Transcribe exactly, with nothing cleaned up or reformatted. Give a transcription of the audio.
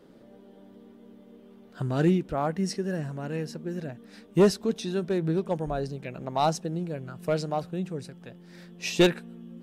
हमारी प्रायोरिटीज़ किधर है, हमारे सब किधर है। यस, कुछ चीज़ों पे बिल्कुल कॉम्प्रोमाइज़ नहीं करना, नमाज पे नहीं करना, फ़र्ज़ नमाज को नहीं छोड़ सकते, शिर्क